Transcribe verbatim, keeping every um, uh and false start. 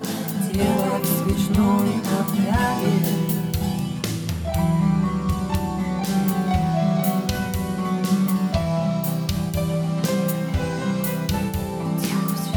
Тело в свечной оправе,